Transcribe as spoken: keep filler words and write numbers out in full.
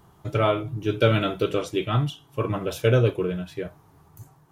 El central, juntament amb tots els lligands, formen l'esfera de coordinació.